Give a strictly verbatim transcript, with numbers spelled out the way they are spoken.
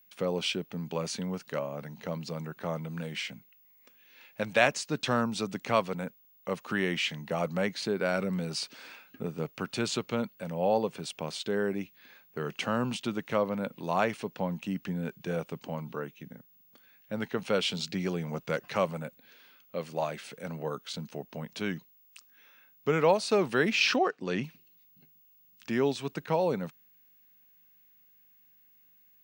fellowship and blessing with God and comes under condemnation. And that's the terms of the covenant of creation. God makes it. Adam is the participant and all of his posterity. There are terms to the covenant: life upon keeping it, death upon breaking it. And the confession's dealing with that covenant of life and works in four point two. But it also very shortly deals with the calling of